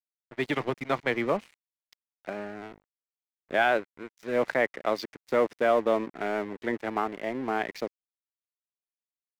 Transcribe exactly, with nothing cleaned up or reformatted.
Weet je nog wat die nachtmerrie was? Uh, ja, het is heel gek. Als ik het zo vertel, dan um, klinkt het helemaal niet eng. Maar ik zat